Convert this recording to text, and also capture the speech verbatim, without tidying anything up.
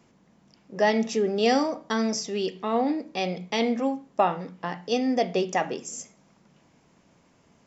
Gan Choo Neo, Ang Swee Aun and Andrew Phang are in the database